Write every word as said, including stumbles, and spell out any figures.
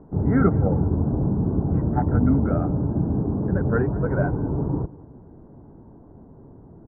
Beautiful. Chattanooga. Isn't it pretty? Look at that.